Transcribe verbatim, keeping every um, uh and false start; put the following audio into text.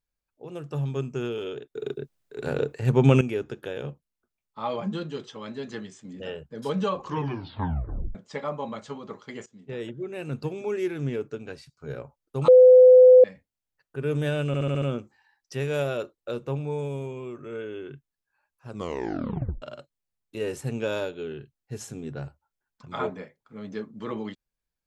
오늘 또 한 번 더 어, 어, 해보는 게 어떨까요? 아, 완전 좋죠. 완전 재밌습니다. 네. 네, 먼저 그러면 제가 한번 맞춰보도록 하겠습니다. 네, 이번에는 동물 이름이 어떤가 싶어요. 동... 네. 그러면은 제가 어, 동물을 한 어, 예, 생각을 했습니다. 아, 한번 네. 그럼 이제 물어보기